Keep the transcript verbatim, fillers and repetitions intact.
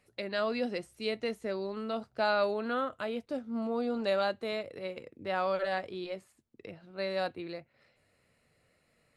en audios de siete segundos cada uno. Ay, esto es muy un debate de, de ahora y es, es re debatible.